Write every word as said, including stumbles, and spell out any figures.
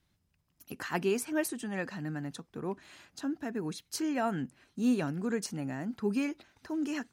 가계의 생활 수준을 가늠하는 척도로 천팔백오십칠 년 이 연구를 진행한 독일 통계학